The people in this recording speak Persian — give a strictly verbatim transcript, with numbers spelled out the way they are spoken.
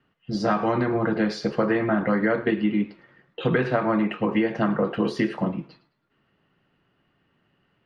زبان مورد استفاده من را یاد بگیرید تا بتوانید هویتم را توصیف کنید.